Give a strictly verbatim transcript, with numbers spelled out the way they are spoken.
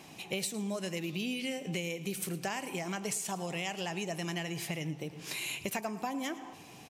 Es un modo de vivir, de disfrutar y además de saborear la vida de manera diferente. Esta campaña